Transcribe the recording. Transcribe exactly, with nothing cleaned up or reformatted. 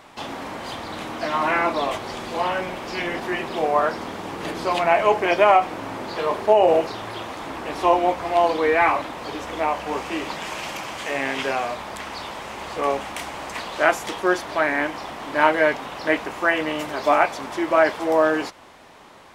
And I'll have a one, two, three, four. And so when I open it up, it'll fold, and so it won't come all the way out. It'll just come out four feet. And uh, so that's the first plan. Now I'm going to make the framing. I bought some two by fours.